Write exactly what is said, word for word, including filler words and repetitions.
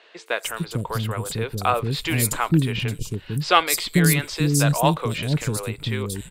that term is of course relative, of student competition, some experiences that all coaches can relate to,